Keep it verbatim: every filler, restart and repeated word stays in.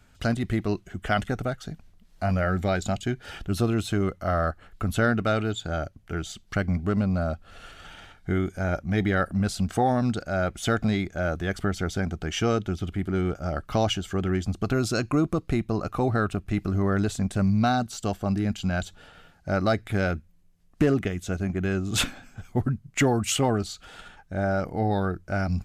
plenty of people who can't get the vaccine and are advised not to. There's others who are concerned about it. Uh, there's pregnant women uh, who uh, maybe are misinformed. Uh, certainly, uh, the experts are saying that they should. There's other people who are cautious for other reasons. But there's a group of people, a cohort of people who are listening to mad stuff on the internet, uh, like uh, Bill Gates, I think it is, or George Soros, uh, or um,